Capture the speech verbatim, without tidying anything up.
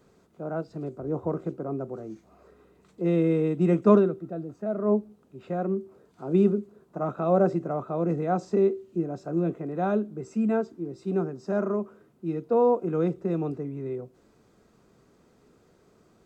que ahora se me perdió Jorge, pero anda por ahí. Eh, director del Hospital del Cerro, Guillermo, Aviv, trabajadoras y trabajadores de A C E y de la salud en general, vecinas y vecinos del Cerro y de todo el oeste de Montevideo.